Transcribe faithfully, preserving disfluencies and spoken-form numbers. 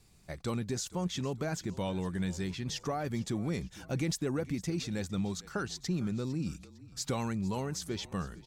on a dysfunctional basketball organization striving to win against their reputation as the most cursed team in the league. Starring Lawrence Fishburne,